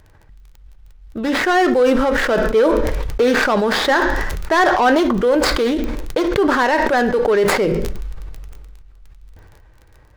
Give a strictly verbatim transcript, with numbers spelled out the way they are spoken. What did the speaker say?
বিষয়ের বৈভব সত্ত্বেও এই সমস্যা তার অনেক ব্রোঞ্জকেই একটু ভারাক্রান্ত করেছে।